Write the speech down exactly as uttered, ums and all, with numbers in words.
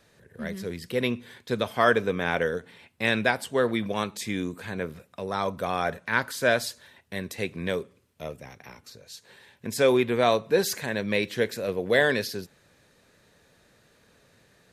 right? Mm-hmm. So he's getting to the heart of the matter. And that's where we want to kind of allow God access and take note of that access. And so we developed this kind of matrix of awarenesses.